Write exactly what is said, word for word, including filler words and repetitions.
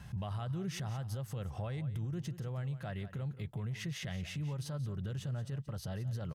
बहादूर शाह जफर हो एक दूरचित्रवाणी कार्यक्रम एकोणीसशे श्यायंशी वर्सा दूरदर्शनाचेर प्रसारीत जालो.